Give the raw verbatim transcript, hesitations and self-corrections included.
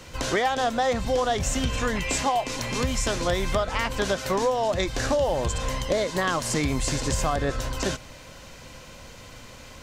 Rihanna may have worn a see-through top recently, but after the furore it caused, it now seems she's decided to